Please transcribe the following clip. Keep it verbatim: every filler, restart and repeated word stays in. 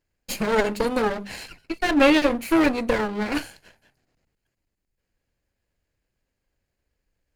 我真的我应该没忍住，你懂吗？